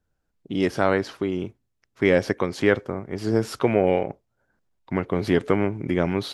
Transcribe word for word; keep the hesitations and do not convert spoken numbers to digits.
Y esa vez fui, fui a ese concierto. Ese es como, como el concierto, digamos,